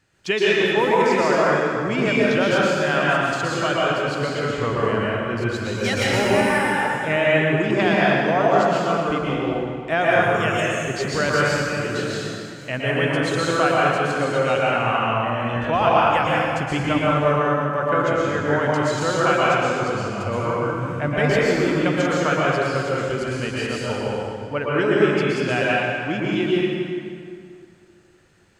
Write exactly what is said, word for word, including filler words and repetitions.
J J, before we get started, we have just announced the Certified Business Coaching Program, Business Making. Yes, and we had the largest number of people ever yes. express interest. And they went to certified business coach dot com and applied yeah. to become one of our, our coaches. You're going to Certified Business Coach in October. And basically, when you become Certified Business Coach of Business Made Simple, what it really means is that we give you